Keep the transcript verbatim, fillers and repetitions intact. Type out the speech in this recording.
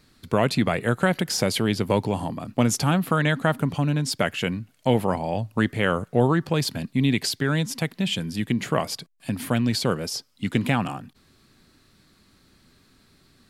Brought to you by Aircraft Accessories of Oklahoma. When it's time for an aircraft component inspection, overhaul, repair, or replacement, you need experienced technicians you can trust and friendly service you can count on.